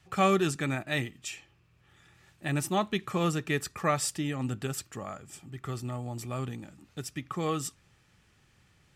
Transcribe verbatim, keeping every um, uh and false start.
code is going to age. And it's not because it gets crusty on the disk drive because no one's loading it. It's because